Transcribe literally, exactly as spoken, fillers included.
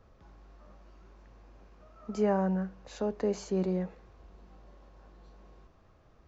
диана сотая серия